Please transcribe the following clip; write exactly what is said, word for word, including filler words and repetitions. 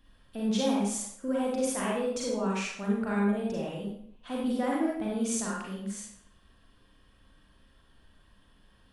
And Jess, who had decided to wash one garment a day, had begun with Benny's stockings.